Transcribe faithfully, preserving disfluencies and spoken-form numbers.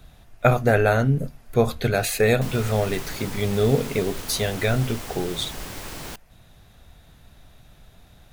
Ardalan porte l'affaire devant les tribunaux et obtient gain de cause.